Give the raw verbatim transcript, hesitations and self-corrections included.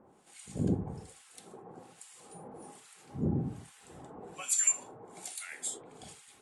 Let's go. Thanks.